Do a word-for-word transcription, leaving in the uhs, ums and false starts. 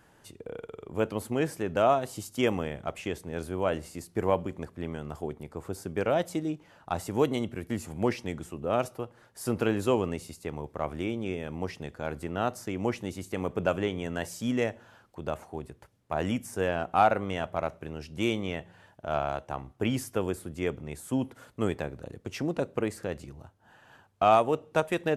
В этом смысле, да, системы общественные развивались из первобытных племен охотников и собирателей, а сегодня они превратились в мощные государства с централизованной системой управления, мощной координацией, мощной системой подавления насилия, куда входит полиция, армия, аппарат принуждения, там, приставы, судебный суд, ну и так далее. Почему так происходило? А вот ответ на